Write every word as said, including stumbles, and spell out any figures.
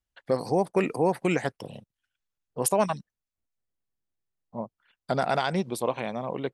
فهو في كل هو في كل حته يعني. بس طبعا اه انا انا عنيد بصراحه، يعني انا اقول لك